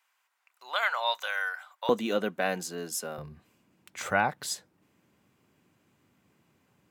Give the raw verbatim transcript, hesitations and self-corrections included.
learn all their all the other bands' um tracks.